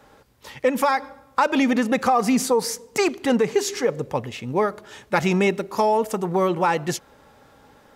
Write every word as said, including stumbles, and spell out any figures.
In fact, I believe it is because he's so steeped in the history of the publishing work that he made the call for the worldwide distribution.